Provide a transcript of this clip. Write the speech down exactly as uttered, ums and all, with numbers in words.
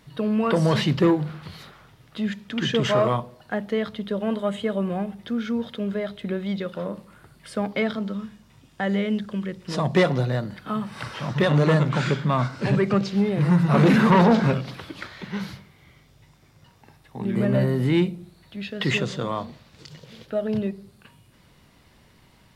Ton mois, Ton mois sitôt, tu toucheras, toucheras à terre, tu te rendras fièrement, toujours ton verre tu le videras, sans perdre haleine complètement. Sans perdre haleine. Ah. Sans perdre haleine complètement. On va continuer. Ah mais non. Les maladies, tu chasseras. Tu chasseras. Par une